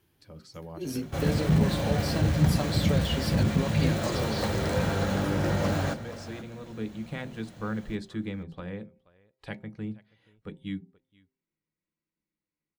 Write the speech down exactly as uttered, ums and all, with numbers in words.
Tell us because I watched it. The desert was all sand in some stretches and rocky in others. It's misleading a little bit. You can't just burn a P S two game and play it, technically, but you